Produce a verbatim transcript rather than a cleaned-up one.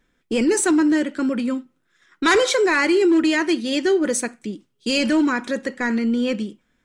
என்ன சம்பந்தம் இருக்க முடியும்? மனுஷங்க அறிய முடியாத ஏதோ ஒரு சக்தி, ஏதோ மாற்றத்துக்கான நியதி